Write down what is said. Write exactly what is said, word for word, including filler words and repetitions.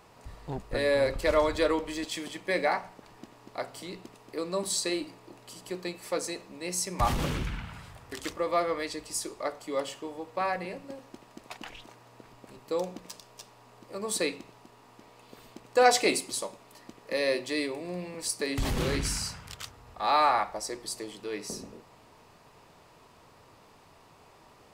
é, que era onde era o objetivo de pegar. Aqui eu não sei o que, que eu tenho que fazer nesse mapa, porque provavelmente aqui, aqui eu acho que eu vou para a arena. Então eu não sei. Então acho que é isso, pessoal. É, J um, Stage dois. Ah, passei pro Stage dois.